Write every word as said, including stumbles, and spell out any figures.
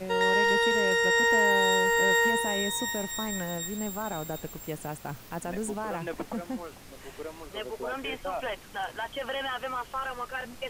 O regăsire plăcută, piesa e super faină, vine vara odată cu piesa asta. Ați adus ne bucurăm, vara. Ne bucurăm mult, ne bucurăm mult. Ne bucurăm din suflet. Da. La ce vreme avem afară, măcar